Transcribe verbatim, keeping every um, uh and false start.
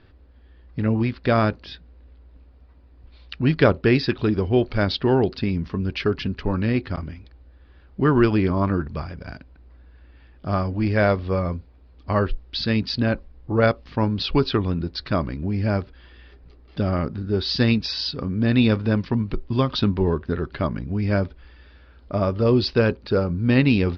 You know, we've got we've got basically the whole pastoral team from the church in Tournai coming. We're really honored by that. Uh, we have uh, our SaintsNet rep from Switzerland that's coming. We have uh, the Saints, uh, many of them from Luxembourg that are coming. We have uh, those that, uh, many of